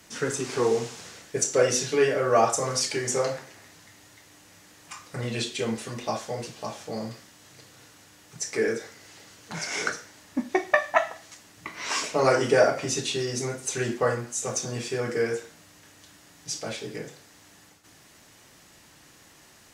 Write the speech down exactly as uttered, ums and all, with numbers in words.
Pretty cool. It's basically a rat on a scooter and you just jump from platform to platform. It's good. It's good. And like you get a piece of cheese and it's three points, that's when you feel good. Especially good.